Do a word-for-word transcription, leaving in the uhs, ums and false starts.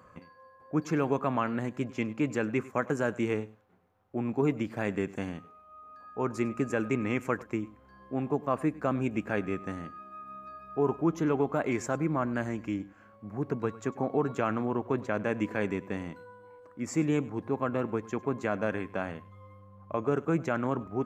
कुछ लोगों का मानना है कि जिनकी जल्दी फट जाती है उनको ही दिखाई देते हैं और जिनकी जल्दी नहीं फटती उनको काफ़ी कम ही दिखाई देते हैं। और कुछ लोगों का ऐसा भी मानना है कि भूत बच्चों और जानवरों को ज़्यादा दिखाई देते हैं, इसीलिए भूतों का डर बच्चों को ज़्यादा रहता है। अगर कोई जानवर भूत